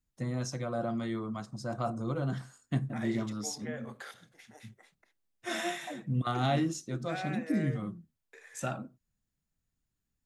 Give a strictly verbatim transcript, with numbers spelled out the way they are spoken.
Tem essa galera meio mais conservadora, né? Aí, Digamos tipo, quer... assim. Mas eu tô achando Ai, ai. incrível, sabe?